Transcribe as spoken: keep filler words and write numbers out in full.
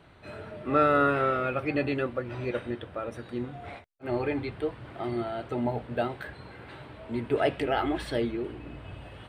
malaki na din ang paghihirap nito para sa team. Panoorin dito ang uh, tomahawk dunk ni Dwight Ramos sa iyo.